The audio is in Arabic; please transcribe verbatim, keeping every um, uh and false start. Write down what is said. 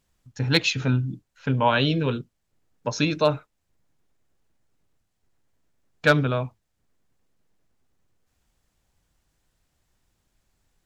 ما تهلكش في ال- في المواعين والبسيطة. كمل اه.